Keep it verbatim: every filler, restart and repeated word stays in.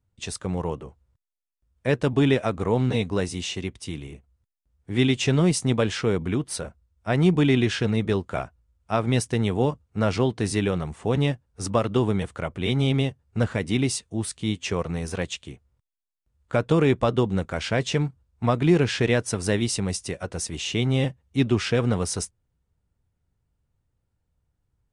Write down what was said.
человеческому роду. Это были огромные глазища рептилии. Величиной с небольшое блюдце, они были лишены белка, а вместо него на желто-зеленом фоне с бордовыми вкраплениями находились узкие черные зрачки, которые, подобно кошачьим, могли расширяться в зависимости от освещения и душевного состояния.